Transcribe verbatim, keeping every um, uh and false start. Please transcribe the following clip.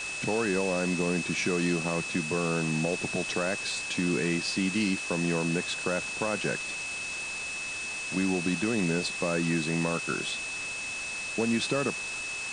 tutorial, I'm going to show you how to burn multiple tracks to a C D from your Mixcraft project. We will be doing this by using markers. When you start a